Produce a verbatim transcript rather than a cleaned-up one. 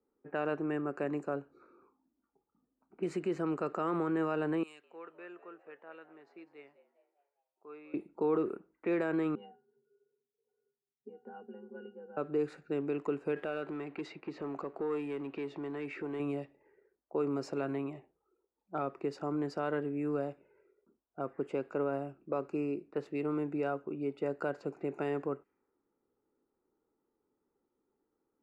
हालत में मैकेनिकल किसी किस्म का काम होने वाला नहीं है। कोड बिल्कुल फिट हालत में सीधे हैं, कोई कोड टेढ़ा नहीं है। ये टॉप लिंक वाली जगह आप देख सकते हैं बिल्कुल फिट हालत में, किसी किस्म का कोई यानी कि इसमें ना इशू नहीं है, कोई मसला नहीं है। आपके सामने सारा रिव्यू है, आपको चेक करवाया। बाकी तस्वीरों में भी आप ये चेक कर सकते हैं पैप और